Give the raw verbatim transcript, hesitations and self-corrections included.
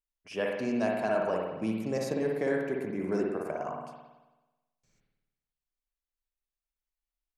projecting that kind of like weakness in your character can be really profound.